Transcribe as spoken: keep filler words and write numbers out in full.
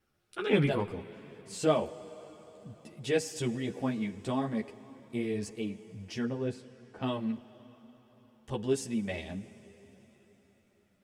I think it'd be cool. cool. So, just to reacquaint you, Dharmic is a journalist come publicity man